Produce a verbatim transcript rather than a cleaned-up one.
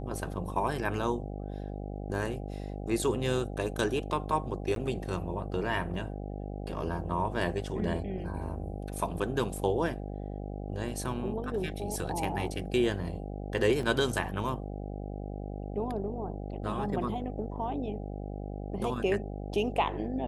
và sản phẩm khó thì làm lâu. Đấy, ví dụ như cái clip top top một tiếng bình thường mà bọn tớ làm nhá, kiểu là nó về cái chủ Ừ, đề ừ. là phỏng vấn đường phố ấy. Đấy, xong Phỏng vấn cắt đường ghép chỉnh phố. sửa chèn này Ồ, chèn kia này. Cái đấy thì nó đơn giản đúng không? đúng rồi, đúng rồi. Cái Đó, không thì mình bọn thấy nó cũng khó nha. Mình thấy đúng rồi, kiểu cái chuyển cảnh